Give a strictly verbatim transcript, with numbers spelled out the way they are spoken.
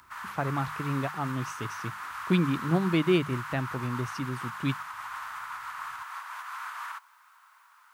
fare marketing a noi stessi. Quindi non vedete il tempo che investite su Twitter